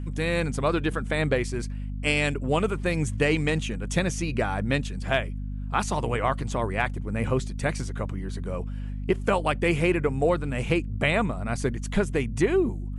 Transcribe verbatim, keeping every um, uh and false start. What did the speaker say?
and some other different fan bases, and one of the things they mentioned, a Tennessee guy mentions, hey, I saw the way Arkansas reacted when they hosted Texas a couple years ago. It felt like they hated them more than they hate Bama. And I said, it's because they do.